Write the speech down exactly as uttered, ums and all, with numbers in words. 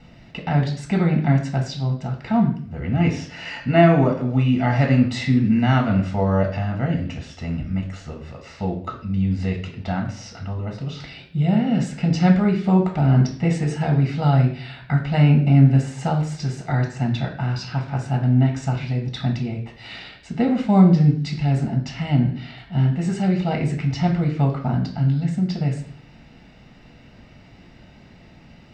Out skibbereen arts festival dot com. Very nice. Now we are heading to Navan for a very interesting mix of folk, music, dance and all the rest of it. Yes, contemporary folk band This Is How We Fly are playing in the Solstice Arts Centre at half past seven next Saturday the twenty-eighth. So they were formed in two thousand ten. Uh, This Is How We Fly is a contemporary folk band, and listen to this.